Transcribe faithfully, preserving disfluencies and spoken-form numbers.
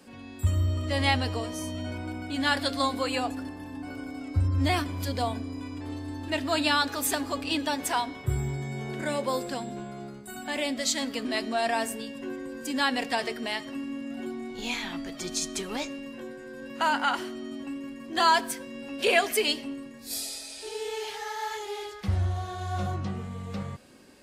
Tenemekos, inartot lonvojok. Ne tudom, mert mondja szemhok intancam. Próbáltam a rendesenként megmagyarázni. Ti nem értettek meg. Yeah, but did you do it? Uh-uh. Not guilty.